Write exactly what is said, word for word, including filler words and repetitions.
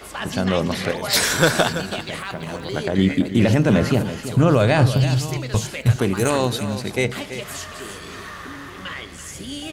escuchando, no sé, caminando por la calle, y, y la gente me decía, no lo hagas, es peligroso y no sé qué.